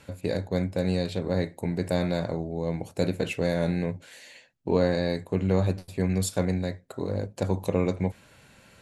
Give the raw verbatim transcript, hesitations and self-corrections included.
في أكوان تانية شبه الكون بتاعنا أو مختلفة شوية عنه، وكل واحد فيهم نسخة منك وبتاخد قرارات